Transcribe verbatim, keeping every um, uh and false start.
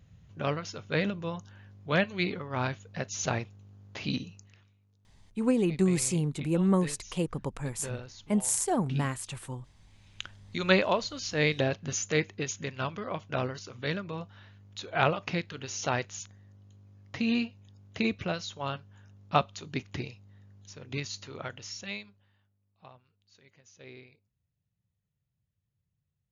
dollars available when we arrive at site T. You really do seem to be a most capable person, and so masterful. You may also say that the state is the number of dollars available to allocate to the sites T, T plus one, up to big T. So these two are the same. Um, so you can say